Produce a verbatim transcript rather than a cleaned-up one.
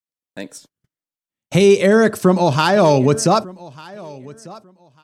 Thanks. Hey, Eric from Ohio. Hey, Eric what's up? From Ohio. What's up? From Ohio.